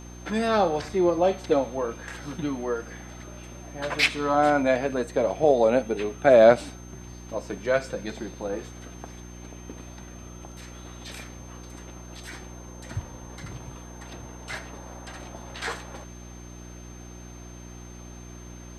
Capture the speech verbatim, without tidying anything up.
Yeah, we'll see what lights don't work or do work. Hazards are on. That headlight's got a hole in it, but it'll pass. I'll suggest that gets replaced.